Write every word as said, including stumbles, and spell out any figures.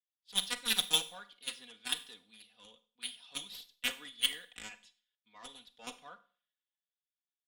So Technically the Ballpark is an event that we ho- we host every year at Marlins Ballpark.